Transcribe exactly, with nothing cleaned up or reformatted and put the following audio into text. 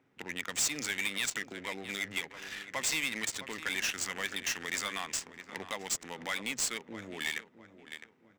Сотрудников СИН завели несколько уголовных дел. По всей видимости, только лишь из-за возникшего резонанса. Руководство больницы уволили.